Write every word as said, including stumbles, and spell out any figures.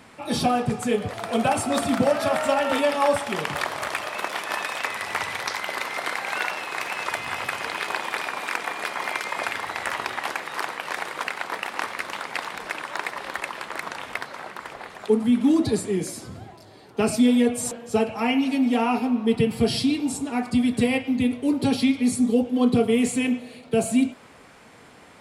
geschaltet sind. Und das muss die Botschaft sein, die hier rausgeht. Und wie gut es ist, dass wir jetzt seit einigen Jahren mit den verschiedensten Aktivitäten, den unterschiedlichsten Gruppen unterwegs sind. Das sieht